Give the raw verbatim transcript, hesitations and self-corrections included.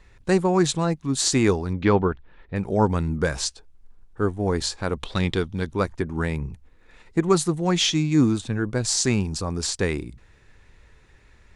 They've always liked Lucille and Gilbert and Ormond best." Her voice had a plaintive, neglected ring. It was the voice she used in her best scenes on the stage.